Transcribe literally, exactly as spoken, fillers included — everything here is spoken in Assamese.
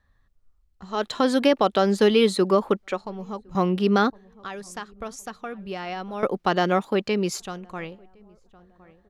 হঠযোগে পতঞ্জলীৰ যোগসূত্ৰসমূহক ভংগিমা আৰু শ্বাস প্ৰশ্বাসৰ ব্যায়ামৰ উপাদানৰ সৈতে মিশ্ৰণ কৰে।